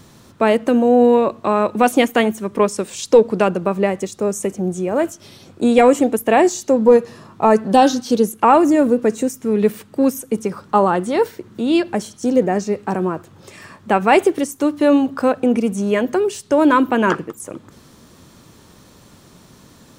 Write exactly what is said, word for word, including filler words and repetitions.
Поэтому э, у вас не останется вопросов, что куда добавлять и что с этим делать. И я очень постараюсь, чтобы э, даже через аудио вы почувствовали вкус этих оладьев и ощутили даже аромат. Давайте приступим к ингредиентам, что нам понадобится.